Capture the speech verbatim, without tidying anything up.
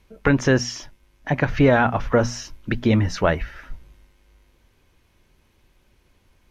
Princess Agafia of Rus became his wife.